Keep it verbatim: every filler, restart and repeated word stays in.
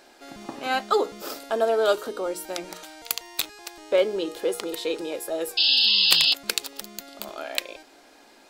And, oh, another little Click-Horse thing. Bend me, twist me, shape me, it says. Alright.